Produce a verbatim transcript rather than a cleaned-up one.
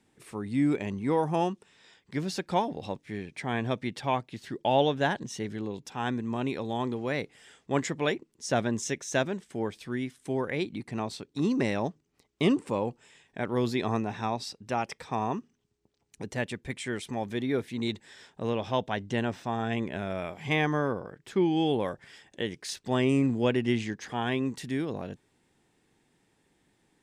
for you and your home, give us a call. We'll help you try and help you talk you through all of that and save you a little time and money along the way. one eight eight eight, seven six seven, four three four eight. You can also email info at rosie on the house dot com. Attach a picture or a small video if you need a little help identifying a hammer or a tool, or explain what it is you're trying to do. A lot of